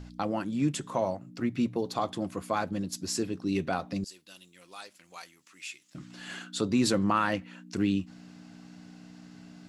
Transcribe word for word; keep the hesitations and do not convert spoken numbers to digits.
I want you to call three people, talk to them for five minutes specifically about things they've done in your life and why you appreciate them. So these are my three